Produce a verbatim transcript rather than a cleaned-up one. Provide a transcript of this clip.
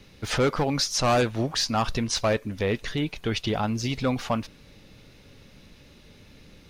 Die Bevölkerungszahl wuchs nach dem Zweiten Weltkrieg durch die Ansiedlung von